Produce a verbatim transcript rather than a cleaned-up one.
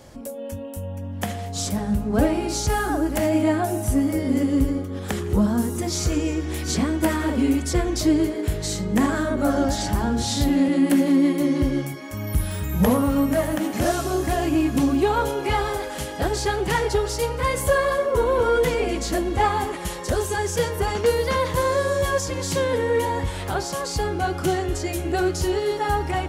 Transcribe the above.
像微笑的样子，我的心像大雨将至，是那么潮湿。我们可不可以不勇敢？当伤太重，心太酸，无力承担。就算现在女人很流行释然，好像什么困境都知道该